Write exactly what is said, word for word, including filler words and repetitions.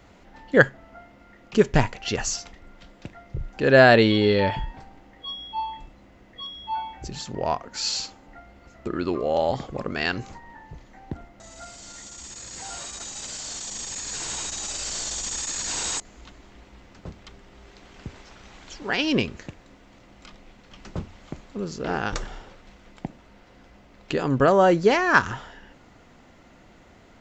Here. Gift package, yes. Get out of here. He just walks through the wall. What a man. It's raining. What is that? Get umbrella, yeah.